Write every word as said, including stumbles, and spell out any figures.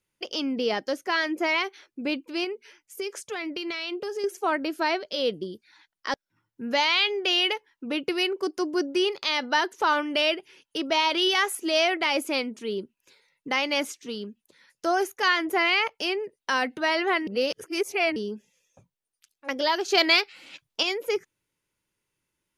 India. तो इसका answer है between six twenty nine to six forty five A D. When did between Qutbuddin Aibak founded Iberia slave dysentery dynasty? तो इसका answer है in twelve hundred की श्रेणी। अगला क्वेश्चन है इन